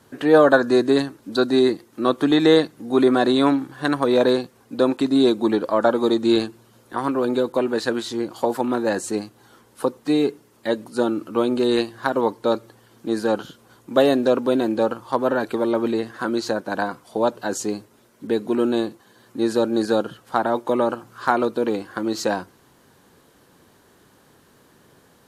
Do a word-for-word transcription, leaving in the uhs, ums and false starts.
tree order দিয়ে দে যদি নতুলিলে গুলি মারিয়ম হেন হইয়ারে দমকি দিয়ে গুলির অর্ডার করে দিয়ে এখন রোহিঙ্গা অকল বেশা বেশি খৌফৰ মাঝে আছে প্রতি একজন রোহিঙ্গায়ে হার বক্তত নিজর বাইন্দর বৈনন্দর খবর রাখিবালা বলে হামেশা তারা খোয়াত আছে বেগগুলোনে নিজর নিজর ফারাউকলর হালতরে হামেশা